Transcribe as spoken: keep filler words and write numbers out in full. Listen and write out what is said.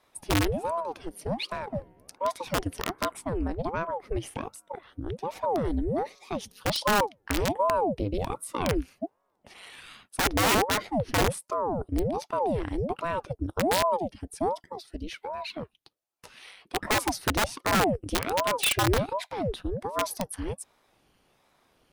Das Thema dieser Meditation möchte ich heute zur Abwechslung mal wieder für mich selbst und dir von meinem noch recht frischen eigenen Baby erzählen. Seit Wochen fährst du nämlich bei mir einen begleiteten Online-Meditationskurs für die Schwangerschaft. Der Kurs ist für dich, um dir eine ganz schöne, entspannte und bewusste Zeit